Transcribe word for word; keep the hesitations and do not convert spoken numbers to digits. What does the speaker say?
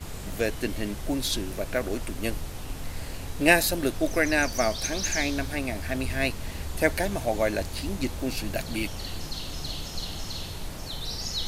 về tình hình quân sự và trao đổi tù nhân. Nga xâm lược Ukraine vào tháng hai năm hai nghìn không trăm hai mươi hai theo cái mà họ gọi là chiến dịch quân sự đặc biệt.